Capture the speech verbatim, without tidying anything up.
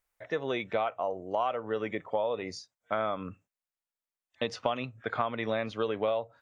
Actively got a lot of really good qualities. Um, it's funny. The comedy lands really well.